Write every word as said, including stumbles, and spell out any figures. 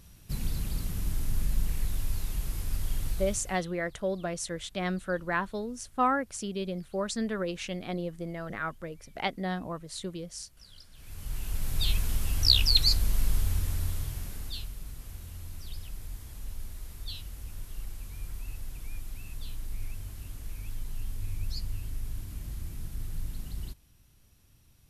This, as we are told by Sir Stamford Raffles, far exceeded in force and duration any of the known outbreaks of Etna or Vesuvius.